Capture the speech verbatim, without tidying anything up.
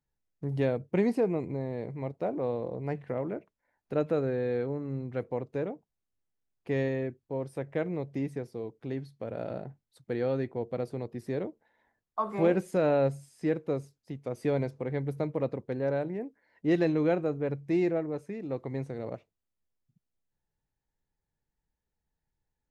Ya, Primicia no- eh, Mortal o Nightcrawler trata de un reportero que por sacar noticias o clips para su periódico o para su noticiero, Ok. fuerza ciertas situaciones. Por ejemplo, están por atropellar a alguien y él en lugar de advertir o algo así, lo comienza a grabar.